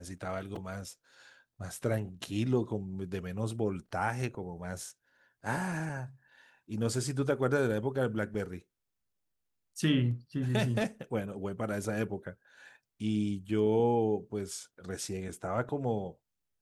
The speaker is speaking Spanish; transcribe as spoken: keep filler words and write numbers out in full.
necesitaba algo más, más tranquilo, con, de menos voltaje, como más... Ah, y no sé si tú te acuerdas de la época del BlackBerry. Sí, sí, sí, sí. Bueno, fue para esa época. Y yo, pues, recién estaba como